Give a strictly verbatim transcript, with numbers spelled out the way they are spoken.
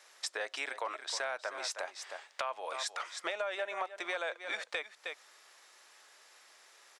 ja kirkon säätämistä tavoista. Meillä on, Jani-Matti, vielä yhteen